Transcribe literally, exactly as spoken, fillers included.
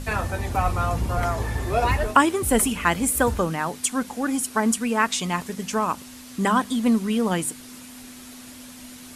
seventy-five miles per hour. Ivan says he had his cell phone out to record his friend's reaction after the drop, not even realizing